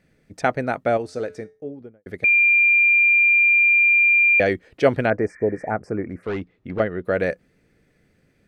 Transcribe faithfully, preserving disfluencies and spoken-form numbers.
Tapping that bell, selecting all the notifications. Jump in our Discord, it's absolutely free. You won't regret it.